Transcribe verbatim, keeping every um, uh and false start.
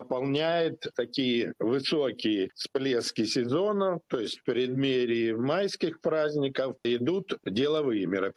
дополняет такие высокие всплески сезона, то есть в преддверии майских праздников идут деловые мероприятия.